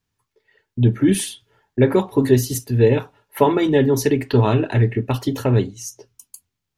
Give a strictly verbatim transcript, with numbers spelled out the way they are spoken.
De plus, l'Accord progressiste vert forma une alliance électorale avec le Parti travailliste.